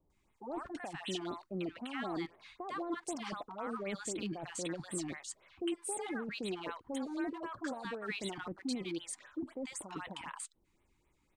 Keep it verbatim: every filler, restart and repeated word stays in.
Or professional in the talent that wants to help our real estate investor listeners. Consider reaching out to learn about collaboration opportunities with this podcast.